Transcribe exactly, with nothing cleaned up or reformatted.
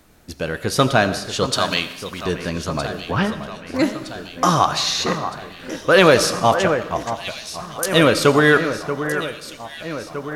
is better because sometimes she'll tell me we did things. I'm like, what? Oh shit. But anyways, off track. Anyways, so we're.